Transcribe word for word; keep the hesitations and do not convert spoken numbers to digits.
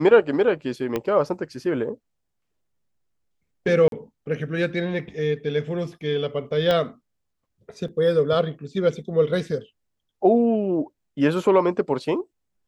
Mira que, mira que se me queda bastante accesible, ¿eh? Pero, por ejemplo, ya tienen eh, teléfonos que la pantalla se puede doblar, inclusive así como el Razer. Uh, ¿y eso solamente por cien?